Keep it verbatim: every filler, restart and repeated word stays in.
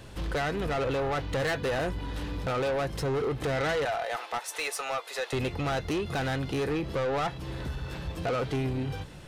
kan kalau lewat darat ya. Kalau lewat jalur udara ya yang pasti semua bisa dinikmati, kanan kiri bawah. Kalau di